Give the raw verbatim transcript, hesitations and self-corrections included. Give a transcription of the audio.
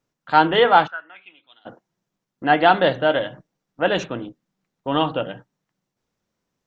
خنده وحشتناکی میکند. نگم بهتره. ولش کنی. گناه داره.